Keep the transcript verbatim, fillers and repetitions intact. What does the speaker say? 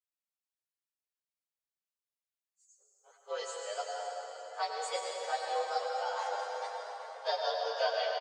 すごいっすね。なんか、何せ寛容なのか、なんか、なんかね。